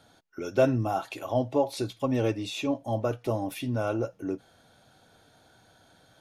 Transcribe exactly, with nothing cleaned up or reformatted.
Le Danemark remporte cette première édition en battant en finale le